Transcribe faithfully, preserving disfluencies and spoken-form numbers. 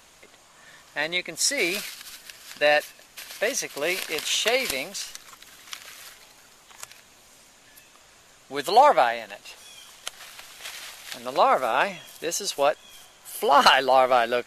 And you can see that basically it's shavings with larvae in it. And the larvae, this is what fly larvae look